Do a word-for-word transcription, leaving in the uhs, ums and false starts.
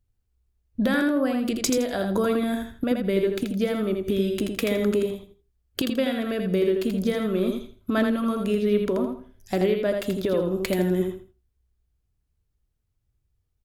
Dano weng gitye agonya me bedo ki jami piigi kengi ki bene me bedo ki jami ma nongo giribo ariba ki jo mukene.